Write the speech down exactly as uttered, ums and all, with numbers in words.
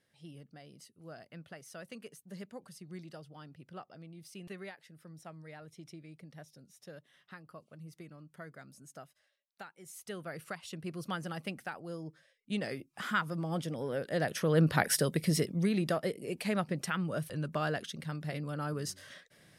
he had made were in place. So I think it's the hypocrisy really does wind people up. I mean, you've seen the reaction from some reality T V contestants to Hancock when he's been on programmes and stuff. That is still very fresh in people's minds. And I think that will, you know, have a marginal electoral impact still, because it really does. It, it came up in Tamworth in the by-election campaign when I was